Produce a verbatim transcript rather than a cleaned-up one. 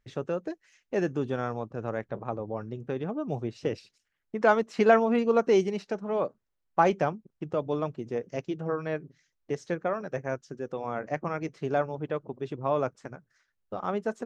হতে হতে এদের দুজনের মধ্যে ধরো একটা ভালো বন্ডিং তৈরি হবে, মুভি শেষ। কিন্তু আমি থ্রিলার মুভিগুলোতে এই জিনিসটা ধরো পাইতাম, কিন্তু বললাম কি যে একই ধরনের টেস্টের কারণে দেখা যাচ্ছে যে তোমার এখন আর কি থ্রিলার মুভিটাও খুব বেশি ভালো লাগছে না। তো আমি চাচ্ছি